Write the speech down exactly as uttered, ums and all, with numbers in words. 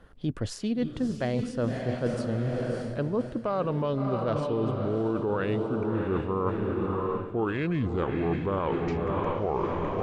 He proceeded to the banks of the Hudson and looked about among the vessels moored or anchored in the river for any that were about to depart.